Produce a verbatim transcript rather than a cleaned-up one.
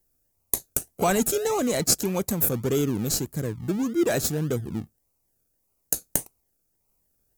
Kwanaki nawa ne a cikin watan Fabrairu na shekarar dubu biyu da ashirin da hudu?